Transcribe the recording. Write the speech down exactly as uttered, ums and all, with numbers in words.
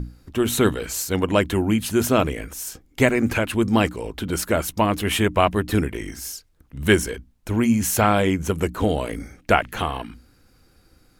Service and would like to reach this audience, get in touch with Michael to discuss sponsorship opportunities. Visit three sides of the coin dot com.